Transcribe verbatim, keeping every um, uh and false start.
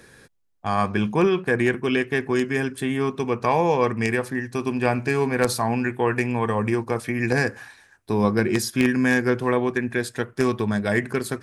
हाँ बिल्कुल, करियर को लेके कोई भी हेल्प चाहिए हो तो बताओ। और मेरा फील्ड तो तुम जानते हो, मेरा साउंड रिकॉर्डिंग और ऑडियो का फील्ड है। तो अगर इस फील्ड में अगर थोड़ा बहुत इंटरेस्ट रखते हो तो मैं गाइड कर सकता